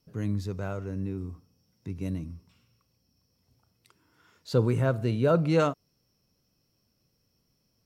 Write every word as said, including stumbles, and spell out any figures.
brings about a new beginning. So we have the yajna